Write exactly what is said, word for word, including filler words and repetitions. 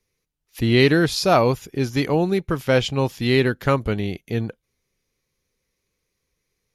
Theatre South is the only professional theatre company in